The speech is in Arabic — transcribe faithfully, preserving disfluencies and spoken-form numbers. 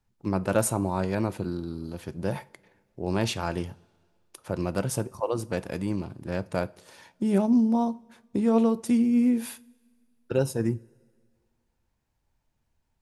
مدرسة معينة في ال... في الضحك وماشي عليها. فالمدرسة دي خلاص بقت قديمة، اللي هي بتاعت يما يا لطيف. المدرسة دي